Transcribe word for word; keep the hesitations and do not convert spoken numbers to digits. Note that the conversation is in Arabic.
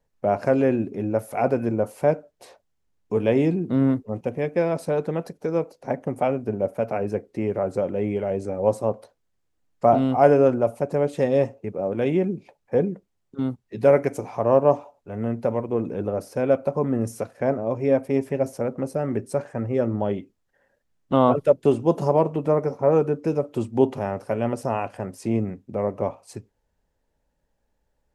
فهخلي اللف عدد اللفات قليل. امم. وانت كده كده عشان اوتوماتيك تقدر تتحكم في عدد اللفات، عايزة كتير، عايزة قليل، عايزة وسط. امم. فعدد اللفات يا باشا ايه يبقى قليل. حلو. امم. درجة الحرارة، لأن أنت برضو الغسالة بتاخد من السخان، أو هي في في غسالات مثلا بتسخن هي المية. اه. فأنت بتظبطها برضو، درجة الحرارة دي بتقدر تظبطها، يعني تخليها مثلا على خمسين درجة ست.